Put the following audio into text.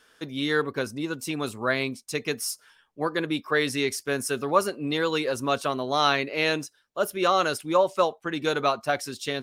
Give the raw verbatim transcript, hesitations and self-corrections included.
good year because neither team was ranked. Tickets weren't going to be crazy expensive. There wasn't nearly as much on the line. And let's be honest, we all felt pretty good about Texas' chance